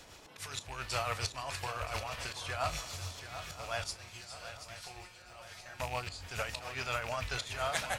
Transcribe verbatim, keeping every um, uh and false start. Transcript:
First words out of his mouth were, "I want this job." The last thing he said before we turned off the camera was, "Did I tell you that I want this job?"